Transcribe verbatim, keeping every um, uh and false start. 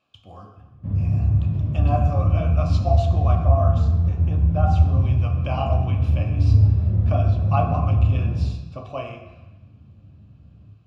sport. And, and at a, a small school like ours, it, it, that's really the battle we face, because I want my kids to play